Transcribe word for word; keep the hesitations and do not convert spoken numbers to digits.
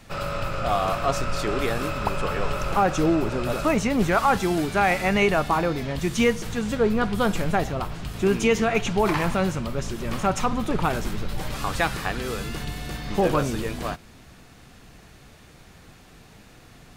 呃二十九点五左右。二九五是不是？所以其实你觉得二九五在 N A 的八六里面就街就是这个应该不算全赛车了，就是街车 H 波里面算是什么个时间？差差不多最快的是不是？好像还没有人破过你时间快。